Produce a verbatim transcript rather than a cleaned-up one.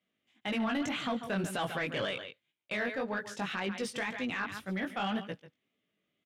And he wanted to help them self-regulate. Erica works to hide distracting apps from your phone at the